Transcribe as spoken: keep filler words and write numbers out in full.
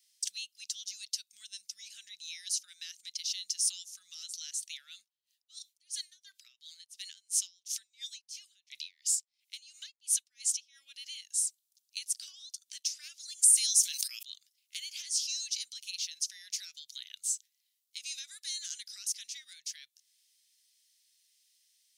Week, we told you it took more than three hundred years for a mathematician to solve Fermat's last theorem. Well, there's another problem that's been unsolved for nearly two hundred years, and you might be surprised to hear what it is. It's called the traveling salesman problem, and it has huge implications for your travel plans. If you've ever been on a cross-country road trip,